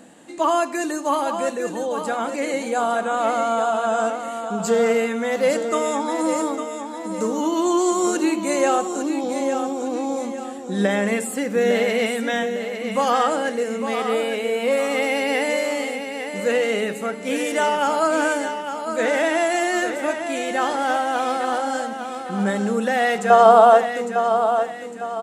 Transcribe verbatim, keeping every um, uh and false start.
पागल वागल हो जाएंगे यारा जे मेरे तो दूर गया तू लेने सिवे मैं बाल मेरे वे फकीरा वे फकीरा मैनू ले जा